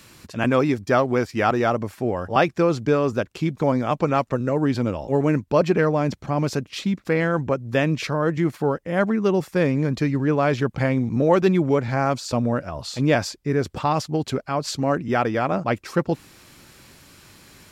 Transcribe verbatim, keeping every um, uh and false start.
And I know you've dealt with yada yada before, like those bills that keep going up and up for no reason at all. Or when budget airlines promise a cheap fare, but then charge you for every little thing until you realize you're paying more than you would have somewhere else. And yes, it is possible to outsmart yada yada like triple